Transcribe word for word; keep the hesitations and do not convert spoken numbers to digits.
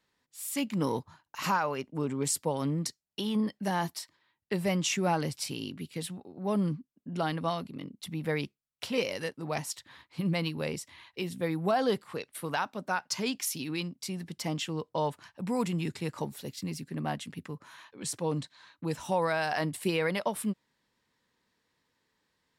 signal how it would respond in that eventuality? Because one line of argument, to be very clear, that the West in many ways is very well equipped for that, but that takes you into the potential of a broader nuclear conflict. And as you can imagine, people respond with horror and fear, and it often